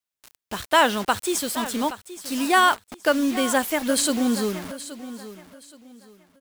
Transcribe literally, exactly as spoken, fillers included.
partage en partie ce sentiment qu'il y a comme des affaires de seconde zone.